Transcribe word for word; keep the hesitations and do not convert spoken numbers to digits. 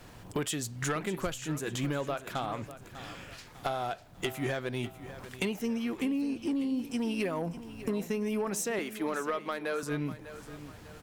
which is drunken questions at gmail dot com. Uh, if you have any, anything that you, any, any, any, you know, anything that you want to say, if you want to rub my nose in